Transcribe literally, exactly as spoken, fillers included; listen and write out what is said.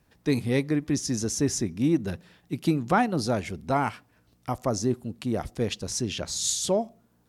Tem regra e precisa ser seguida, e quem vai nos ajudar a fazer com que a festa seja só